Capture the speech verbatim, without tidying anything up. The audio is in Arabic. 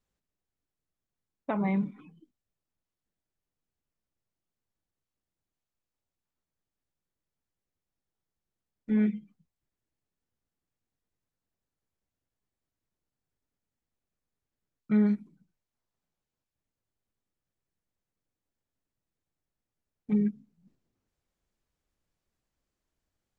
تمام. مم. مم. مم.